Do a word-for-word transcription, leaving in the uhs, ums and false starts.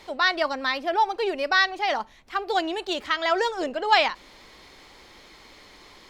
อยู่บ้านเดียวกันไหมเชื้อโรคมันก็อยู่ในบ้านไม่ใช่เหรอทำตัวอย่างนี้ไม่กี่ครั้งแล้วเรื่องอื่นก็ด้วยอ่ะ